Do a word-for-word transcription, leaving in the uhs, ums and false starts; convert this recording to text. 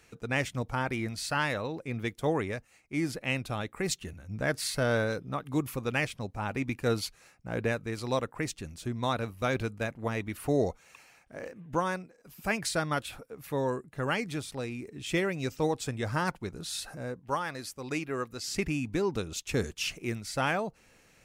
The National Party in Sale in Victoria is anti-Christian, and that's uh, not good for the National Party because no doubt there's a lot of Christians who might have voted that way before. Uh, Brian, thanks so much for courageously sharing your thoughts and your heart with us. Uh, Brian is the leader of the City Builders Church in Sale.